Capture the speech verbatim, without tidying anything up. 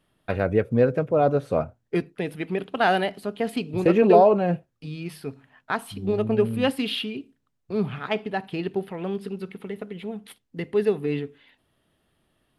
Ah, já vi a primeira temporada só. Eu tento ver a primeira temporada, né? Só que a Você é segunda, de quando eu. LOL, né? Isso. A segunda, quando eu fui Hum, assistir, um hype daquele, o povo falando, não sei o que, eu falei, sabe de uma? Depois eu vejo.